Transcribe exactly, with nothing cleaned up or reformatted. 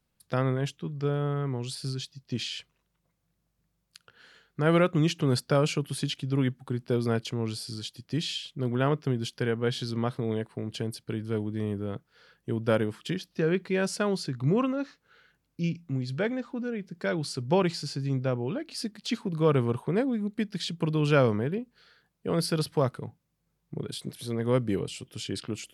стане нещо, да може да се защитиш. Най-вероятно нищо не става, защото всички други покрай теб знаят, че може да се защитиш. На голямата ми дъщеря беше замахнало някакво момченце преди две години да я удари в училище. Тя вика, и аз само се гмурнах и му избегнах удара и така го съборих с един дабъл лек и се качих отгоре върху него и го питах, ще продължаваме ли? И он не се разплакал. Младеж, не го е била, защото ще изключи